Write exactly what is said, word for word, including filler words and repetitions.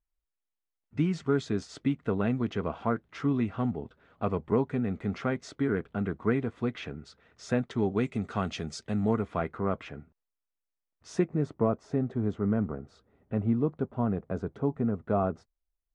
These verses speak the language of a heart truly humbled, of a broken and contrite spirit under great afflictions, sent to awaken conscience and mortify corruption. Sickness brought sin to his remembrance, and he looked upon it as a token of God's